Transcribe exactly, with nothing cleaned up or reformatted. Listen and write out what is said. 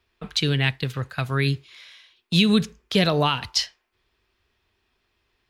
up to an active recovery, you would get a lot.